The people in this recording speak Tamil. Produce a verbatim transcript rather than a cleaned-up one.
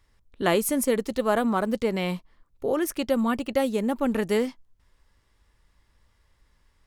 லைசென்ஸ் எடுத்துட்டு வர மறந்துட்டேனே, போலீஸ் கிட்ட மாட்டிக்கிட்டா என்ன பண்றது?